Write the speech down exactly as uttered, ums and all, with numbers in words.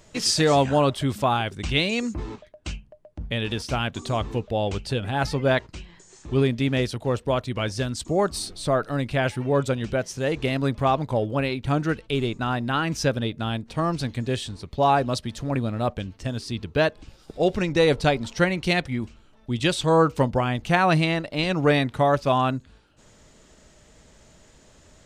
It's here on one oh two point five The Game, and it is time to talk football with Tim Hasselbeck. Willie and D-Mace, of course, brought to you by Zen Sports. Start earning cash rewards on your bets today. Gambling problem? Call one eight hundred eight eight nine nine seven eight nine. Terms and conditions apply. Must be twenty-one and up in Tennessee to bet. Opening day of Titans training camp. You, we just heard from Brian Callahan and Ran Carthon.